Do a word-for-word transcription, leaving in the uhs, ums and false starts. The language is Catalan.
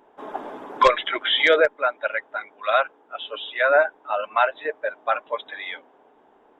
Construcció de planta rectangular associada al marge per part posterior.